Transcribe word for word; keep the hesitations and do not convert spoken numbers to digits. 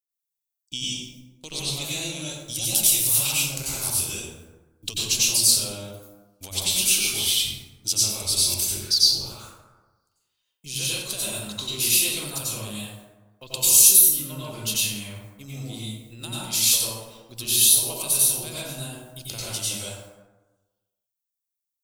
I porozmawiajmy, jakie ważne prawdy dotyczące właśnie przyszłości zawarte są w tych słowach. I rzekł ten, który siedział na tronie, oto wszystkim nowym czynię i mówi, napisz to, gdyż słowa te są pewne i prawdziwe.